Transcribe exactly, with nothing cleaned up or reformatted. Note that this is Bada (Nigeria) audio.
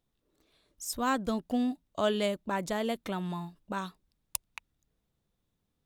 Swa donkun ɔlɛ kpaja lɛ klamɔ kpa.